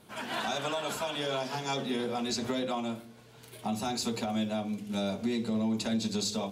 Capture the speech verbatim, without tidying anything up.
I have a lot of fun here. I hang out here, and it's a great honour. And thanks for coming. Um, uh, we ain't got no intention to stop.